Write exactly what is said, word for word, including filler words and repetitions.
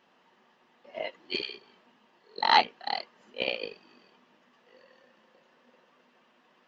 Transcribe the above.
Live at